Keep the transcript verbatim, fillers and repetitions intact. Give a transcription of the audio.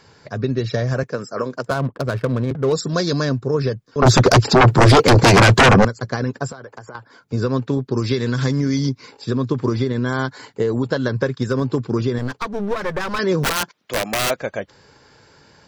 abin da ya shayi harkar tsaron ƙasa ƙasashenmu ne da wasu mayan project wanda suka ake cewa project integrator na tsakanin ƙasa da ƙasa, ya zamanto project ne na hanyoyi, ya zamanto project ne na wutar lantarki, ya zamanto project ne na abubuwa da dama ne ba. To amma kaka